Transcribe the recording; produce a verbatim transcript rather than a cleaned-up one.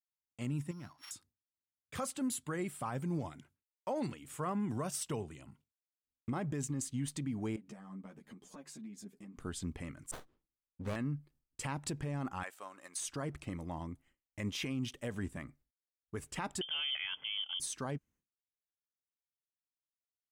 anything else. Custom Spray five in one, only from Rust-Oleum. My business used to be weighed down by the complexities of in-person payments. Then, Tap to Pay on iPhone and Stripe came along and changed everything. With Tap to Pay, Stripe